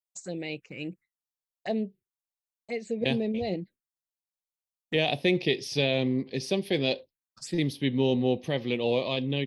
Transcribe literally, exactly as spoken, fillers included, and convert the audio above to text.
they're making. And it's a win-win-win. Yeah. yeah, I think it's um, it's something that seems to be more and more prevalent, or I know